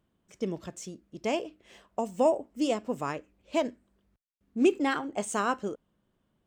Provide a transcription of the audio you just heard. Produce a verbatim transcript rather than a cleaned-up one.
demokrati i dag, og hvor vi er på vej hen. Mit navn er Sara Pedersen.